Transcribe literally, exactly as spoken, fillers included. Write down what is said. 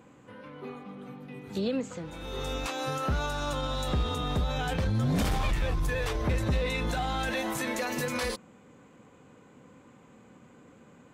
İyi misin?